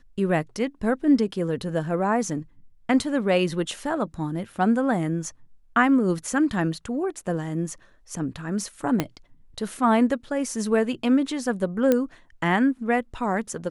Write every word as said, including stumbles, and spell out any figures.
erected perpendicular to the horizon and to the rays which fell upon it from the lens, I moved sometimes towards the lens, sometimes from it, to find the places where the images of the blue and red parts of the